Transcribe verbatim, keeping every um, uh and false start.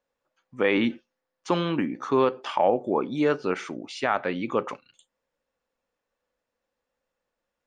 为棕榈科桃果椰子属下的一个种。